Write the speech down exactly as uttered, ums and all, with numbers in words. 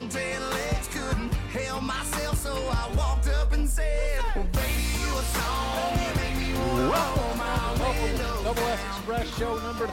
Ten legs couldn't help myself, so I walked up and said, well, baby, you a song, you make me wanna roll my window. Double F Express show number